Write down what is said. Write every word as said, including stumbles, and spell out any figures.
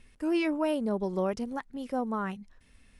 Go your way, noble lord, and let me go mine.